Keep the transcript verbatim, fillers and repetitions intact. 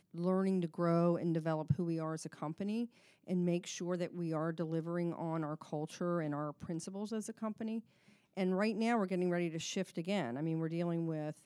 learning to grow and develop who we are as a company and make sure that we are delivering on our culture and our principles as a company. And right now we're getting ready to shift again. I mean, we're dealing with